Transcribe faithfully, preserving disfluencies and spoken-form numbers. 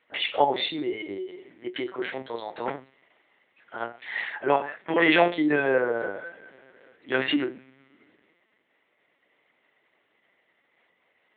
Je prends aussi mes, mes pieds de cochon de temps en temps. Hein. Alors, pour les gens qui... Euh, il y a aussi le...